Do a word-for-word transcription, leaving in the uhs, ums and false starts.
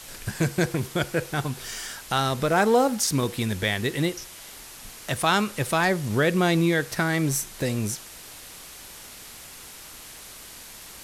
but, um, uh, but I loved Smokey and the Bandit, and it. If I'm if I've read my New York Times things